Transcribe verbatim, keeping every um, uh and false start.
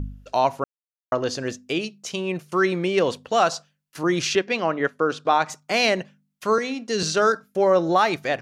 offering our listeners eighteen free meals plus free shipping on your first box and free dessert for life at